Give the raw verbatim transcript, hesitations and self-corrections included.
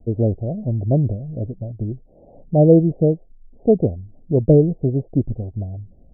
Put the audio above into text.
Days later, on the Monday, as it might be, my lady says, "So, John, your bailiff is a stupid old man.